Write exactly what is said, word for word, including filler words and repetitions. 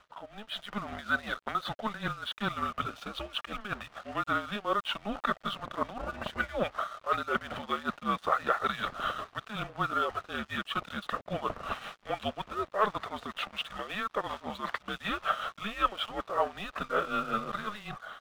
تخونيمش تجيب لهم ميزانيه، الناس الكل هي الاشكال بالاساس هو اشكال مادي، وبدل هذه ما راكش النور كانت تنجم ترى نور ما تمشي مليون على لاعبين فضائيات صحيه حرجه، وبالتالي المبادره مثل هذه مشات رئيس الحكومه منذ مده، تعرضت على وزاره الشؤون الاجتماعيه، تعرضت على وزاره الماليه اللي هي مشروع تعاونيه الرياضيين،